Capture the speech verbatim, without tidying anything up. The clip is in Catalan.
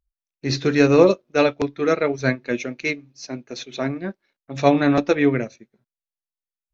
L'historiador de la cultura reusenca Joaquim Santasusagna en fa una nota biogràfica.